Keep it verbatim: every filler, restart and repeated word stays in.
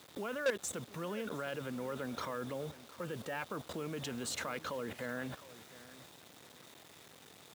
Whether it's the brilliant red of a northern cardinal or the dapper plumage of this tricolored heron,